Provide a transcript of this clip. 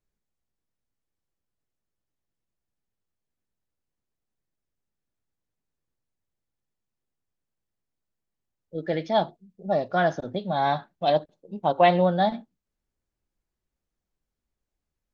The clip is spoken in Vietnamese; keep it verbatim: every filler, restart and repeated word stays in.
Ừ, cái đấy chắc là cũng phải coi là sở thích mà gọi là cũng thói quen luôn đấy.